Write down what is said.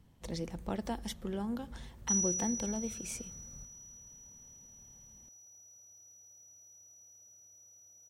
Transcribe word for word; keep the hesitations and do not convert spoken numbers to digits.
i la porta es prolonga envoltant tot l'edifici.